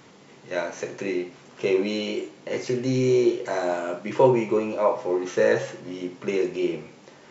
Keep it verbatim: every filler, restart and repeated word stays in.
ya sec three. Okay, we actually uh before we going out for recess we play a game.